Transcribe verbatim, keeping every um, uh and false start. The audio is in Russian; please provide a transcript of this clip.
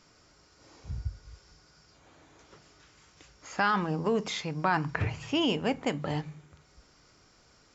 Самый лучший банк России — вэ тэ бэ.